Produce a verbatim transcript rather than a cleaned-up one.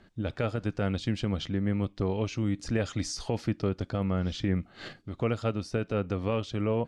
לקחת את האנשים שמשלימים אותו, או שהוא יצליח לסחוף איתו את הכמה אנשים, וכל אחד עושה את הדבר שלו,